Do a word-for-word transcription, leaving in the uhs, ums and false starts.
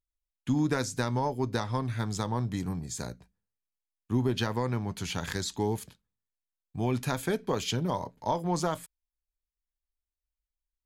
دود از دماغ و دهان همزمان بیرون میزد. رو به جوان متشخص گفت: ملتفت باش جناب، آق مظفر.